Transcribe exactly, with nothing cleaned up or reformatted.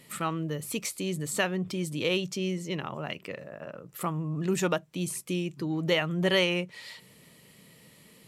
from the sixties, the seventies, the eighties, you know, like uh, from Lucio Battisti to De André.